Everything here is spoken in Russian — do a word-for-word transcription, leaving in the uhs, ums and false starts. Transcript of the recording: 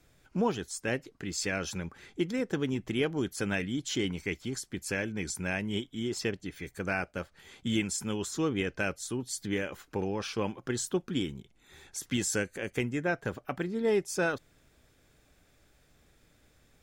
может стать присяжным, и для этого не требуется наличие никаких специальных знаний и сертификатов. Единственное условие – это отсутствие в прошлом преступлений. Список кандидатов определяется